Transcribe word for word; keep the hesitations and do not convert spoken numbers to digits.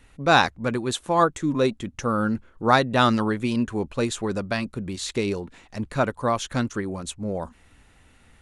back, but it was far too late to turn, ride down the ravine to a place where the bank could be scaled, and cut across country once more.